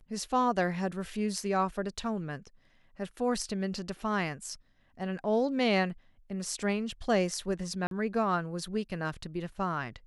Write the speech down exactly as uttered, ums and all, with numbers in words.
His father had refused the offered atonement, had forced him into defiance, and an old man in a strange place with his memory gone was weak enough to be defied.